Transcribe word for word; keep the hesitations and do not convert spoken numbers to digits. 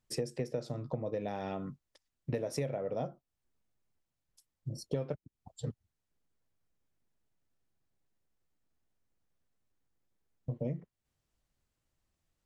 decías que estas son como de la, de la sierra, ¿verdad? ¿Qué otra? Ok.